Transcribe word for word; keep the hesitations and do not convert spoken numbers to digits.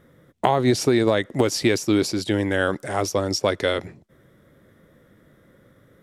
obviously, like what C S Lewis is doing there, Aslan's like a